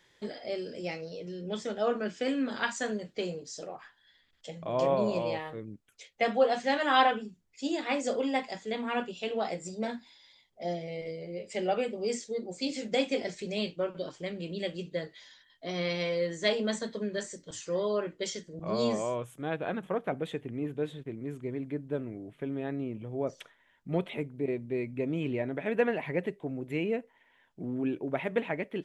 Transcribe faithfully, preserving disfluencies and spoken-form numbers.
ال- ال- يعني الموسم الاول من الفيلم احسن من التاني بصراحة. كان اه جميل اه يعني. فهمت. طب والافلام العربي، في عايزه اقول لك افلام عربي حلوه قديمه، آه، في الابيض واسود، وفي في بدايه الالفينات برضو افلام جميله جدا، آه، زي مثلا توم دسة اشرار، الباشا تلميذ. اه اه سمعت، انا اتفرجت على الباشا تلميذ. باشا تلميذ جميل جدا، وفيلم يعني اللي هو مضحك ب- بجميل. يعني أنا بحب دايما الحاجات الكوميدية، وال- وبحب الحاجات